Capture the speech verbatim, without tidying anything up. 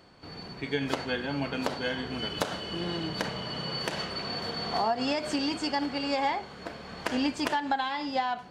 Chicken दो प्याज है, मटन दो प्याज इसमें डाल। और ये चिल्ली चिकन के लिए है, चिल्ली चिकन बनाएं या